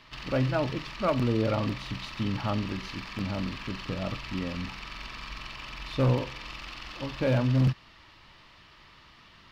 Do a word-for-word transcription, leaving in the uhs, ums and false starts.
Right now it's probably around sixteen hundred, sixteen fifty R P M. So, okay, I'm gonna